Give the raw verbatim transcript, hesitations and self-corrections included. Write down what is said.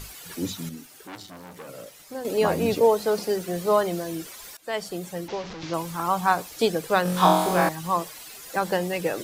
突袭突袭那个。那你有遇过就是比如说你们在行程过程中，然后他记者突然跑出来，然后要跟那个